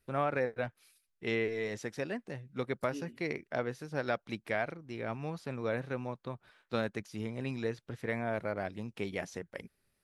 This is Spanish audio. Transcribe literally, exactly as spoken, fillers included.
una barrera, eh, es excelente. Lo que pasa es Sí, que a veces al aplicar, digamos, en lugares remotos donde te exigen el inglés, prefieren agarrar a alguien que ya sepa inglés.